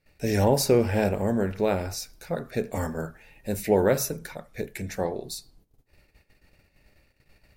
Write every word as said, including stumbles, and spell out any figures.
They also had armored glass, cockpit armor, and fluorescent cockpit controls.